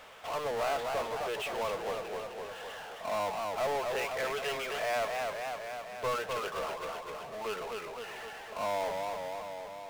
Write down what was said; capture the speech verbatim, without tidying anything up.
On the last son of a bitch you want to burn, um, I will take everything you have, burn it to the ground, literally. Um,